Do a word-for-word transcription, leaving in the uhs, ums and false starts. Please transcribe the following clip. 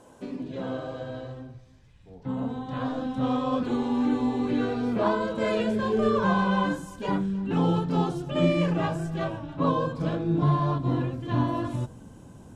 Låt oss bli raska och tömma vår flaska.